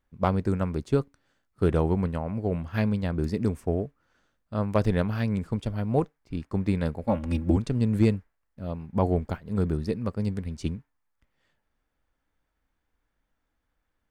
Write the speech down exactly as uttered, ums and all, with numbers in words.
ba mươi tư năm về trước, khởi đầu với một nhóm gồm hai mươi nhà biểu diễn đường phố. Um, và thì năm hai nghìn không trăm hai mươi mốt thì công ty này có khoảng một nghìn bốn trăm nhân viên, um, bao gồm cả những người biểu diễn và các nhân viên hành chính.